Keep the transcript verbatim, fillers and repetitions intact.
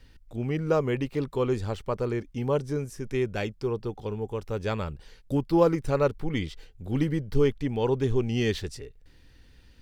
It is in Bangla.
কুমিল্লা মেডিকেল কলেজ হাসপাতালের ইমার্জেন্সিতে দায়িত্বরত কর্মকর্তা জানান, কোতোয়ালী থানার পুলিশ গুলিবিদ্ধ একটি মরদেহ নিয়ে এসেছে।